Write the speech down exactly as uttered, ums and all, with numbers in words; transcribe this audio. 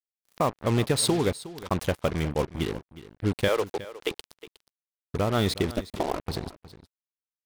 Om inte jag såg att han träffade min boll på green, hur kan jag då få prick? Då hade han ju skrivit ett par.